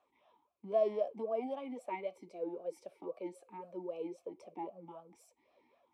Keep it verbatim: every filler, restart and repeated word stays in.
The, the way that I decided to do was to focus on the ways that Tibetan monks